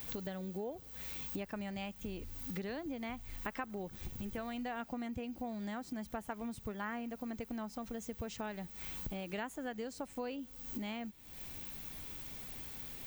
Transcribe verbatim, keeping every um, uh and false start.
tudo era um Gol, e a caminhonete grande, né, acabou. Então ainda comentei com o Nelson, nós passávamos por lá, ainda comentei com o Nelson, falei assim, poxa, olha, é, graças a Deus só foi, né,